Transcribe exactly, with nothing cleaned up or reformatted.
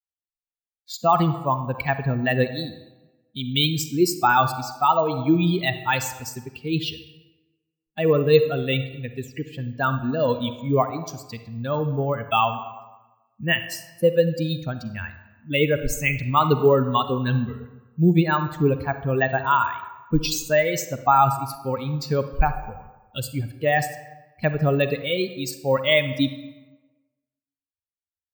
Starting from the capital letter E, it means this BIOS is following U E F I specification. I will leave a link in the description down below if you are interested to know more about it. Next, seven D twenty-nine. They represent motherboard model number. Moving on to the capital letter I, which says the BIOS is for Intel platform. As you have guessed, capital letter A is for A M D.